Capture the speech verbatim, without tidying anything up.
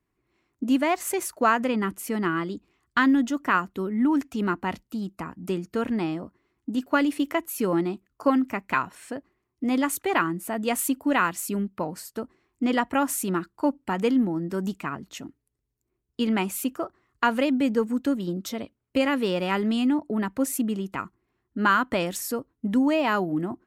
Diverse squadre nazionali hanno giocato l'ultima partita del torneo di qualificazione CONCACAF nella speranza di assicurarsi un posto nella prossima Coppa del Mondo di calcio. Il Messico avrebbe dovuto vincere per avere almeno una possibilità, ma ha perso due a uno